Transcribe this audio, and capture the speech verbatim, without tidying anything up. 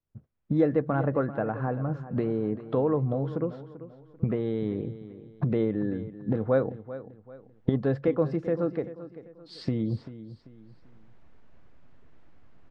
Y él te pone a recolectar las almas de todos los monstruos de, del, del juego. Y entonces, ¿qué consiste eso? Que sí.